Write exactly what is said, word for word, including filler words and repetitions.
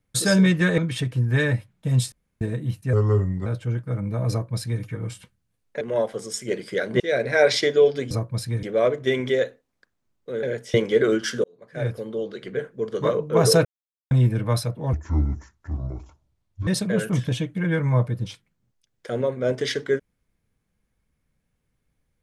Sosyal medya bir şekilde gençlere ihtiyarlarında, çocukların da azaltması gerekiyor dostum. E, muhafazası gerekiyor yani. Yani her şeyde olduğu Azaltması gerekiyor. gibi abi denge, evet, dengeli ölçülü olmak her Evet. konuda olduğu gibi burada da Va- öyle Vasat iyidir, vasat. Or Şöyle tutturmak. Neyse dostum, Evet. teşekkür ediyorum muhabbetin için. Tamam, ben teşekkür ederim.